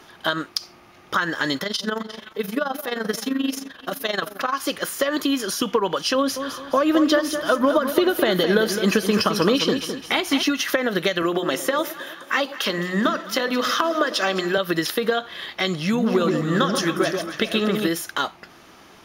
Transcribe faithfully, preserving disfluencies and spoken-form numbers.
Um, pun unintentional. If you are a fan of the series, a fan of classic seventies super robot shows, or even just a robot figure fan that loves interesting transformations. As a huge fan of the Get the Robo myself, I cannot tell you how much I'm in love with this figure, and you will not regret picking this up.